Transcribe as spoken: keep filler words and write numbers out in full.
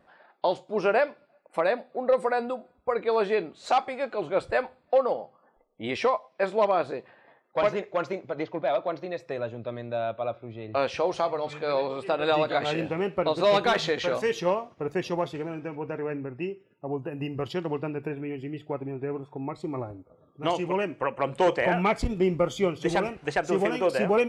Els posarem, farem un referèndum perquè la gent sàpiga que els gastem o no. I això és la base. Disculpeu, quants diners té l'Ajuntament de Palafrugell? Això ho saben els que estan allà a la Caixa. Els de la Caixa, això. Per fer això, bàsicament, l'Ajuntament pot arribar a invertir d'inversions al voltant de tres milions i mig, quatre milions d'euros com màxim a l'any. No, però amb tot, eh? Com màxim d'inversions. Si volem